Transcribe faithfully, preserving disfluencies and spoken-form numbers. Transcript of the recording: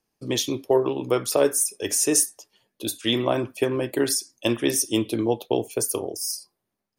Submission portal websites exist to streamline filmmakers' entries into multiple festivals.